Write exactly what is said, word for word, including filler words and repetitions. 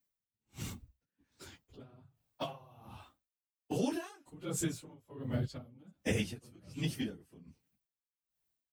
Klar. Oh. Oder? Gut, dass Sie es schon mal vorgemerkt haben, ne? Ey, ich hätte es wirklich nicht wiedergefunden.